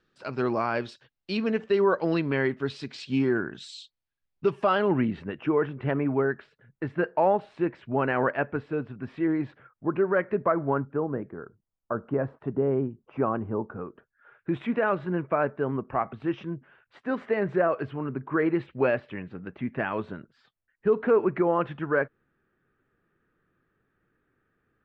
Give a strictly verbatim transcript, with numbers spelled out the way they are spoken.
of their lives, even if they were only married for six years. The final reason that George and Tammy works is that all six one-hour episodes of the series were directed by one filmmaker, our guest today, John Hillcoat, whose two thousand five film The Proposition still stands out as one of the greatest westerns of the two thousands. Hillcoat would go on to direct